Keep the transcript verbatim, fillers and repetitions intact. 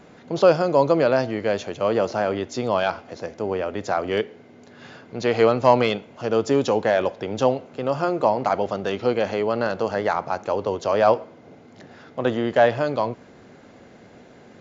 咁所以香港今日咧預計除咗有曬有熱之外啊，其實亦都會有啲驟雨。咁至於氣温方面，去到朝早嘅六點鐘，見到香港大部分地區嘅氣温咧都喺廿八九度左右。我哋預計香港